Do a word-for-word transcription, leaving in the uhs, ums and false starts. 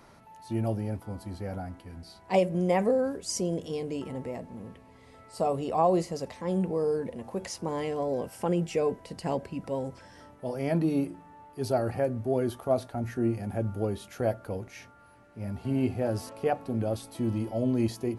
So you know the influence he's had on kids. I have never seen Andy in a bad mood. So he always has a kind word and a quick smile, a funny joke to tell people. Well, Andy is our head boys cross country and head boys track coach. And he has captained us to the only state